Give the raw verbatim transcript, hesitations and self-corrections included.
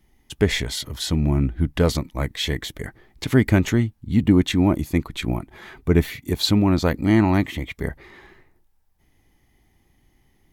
suspicious of someone who doesn't like Shakespeare. It's a free country. You do what you want. You think what you want. But if, if someone is like, man, I like Shakespeare,